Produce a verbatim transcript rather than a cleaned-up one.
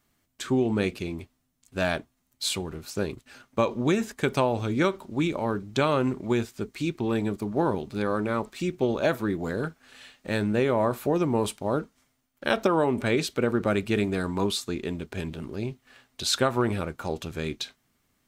tool making, that sort of thing. But with K'tal Hayuk, we are done with the peopling of the world. There are now people everywhere, and they are, for the most part, at their own pace, but everybody getting there mostly independently, discovering how to cultivate,